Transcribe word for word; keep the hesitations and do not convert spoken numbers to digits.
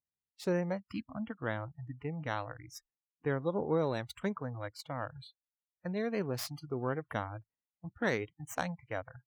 So they met deep underground in the dim galleries, their little oil lamps twinkling like stars, and there they listened to the word of God, and prayed and sang together.